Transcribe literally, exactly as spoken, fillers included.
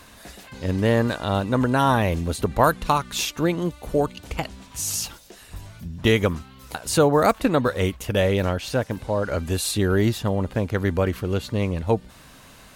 And then uh, number nine was the Bartók String Quartets. Dig 'em. So we're up to number eight today in our second part of this series. I want to thank everybody for listening and hope